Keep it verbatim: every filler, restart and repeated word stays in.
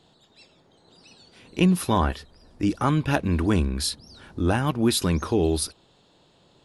In flight, the unpatterned wings, loud whistling calls